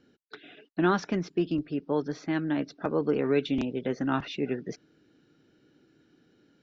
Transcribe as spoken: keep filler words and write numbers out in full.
In Oscan-speaking people, the Samnites probably originated as an offshoot of the Samnites.